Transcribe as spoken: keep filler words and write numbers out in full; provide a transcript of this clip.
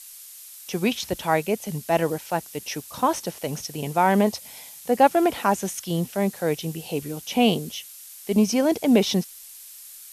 To reach the targets and better reflect the true cost of things to the environment, the government has a scheme for encouraging behavioural change. The New Zealand Emissions